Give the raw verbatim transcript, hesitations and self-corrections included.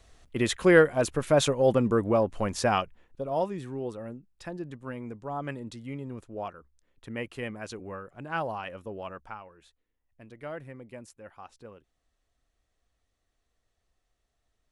It is clear, as Professor Oldenburg well points out, that all these rules are intended to bring the Brahmin into union with water, to make him, as it were, an ally of the water powers, and to guard him against their hostility.